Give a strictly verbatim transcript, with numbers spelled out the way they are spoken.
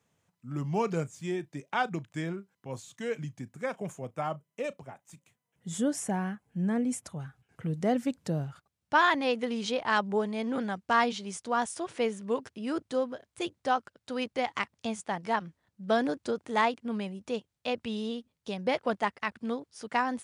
Le monde entier te adopté parce que il était très confortable et pratique. Josa dans l'histoire. Claudel Victor. Pas négliger à abonner nous dans page l'histoire sur Facebook, YouTube, TikTok, Twitter et Instagram. Bon nous tout like nous mériter. Et puis, qu'un bel contact avec nous sur quarante